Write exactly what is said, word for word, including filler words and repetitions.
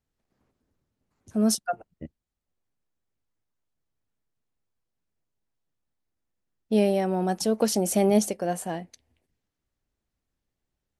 楽しかった。いやいや、もう町おこしに専念してください。